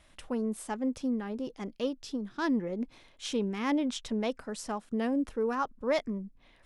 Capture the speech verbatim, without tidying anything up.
Between seventeen ninety and eighteen hundred, she managed to make herself known throughout Britain.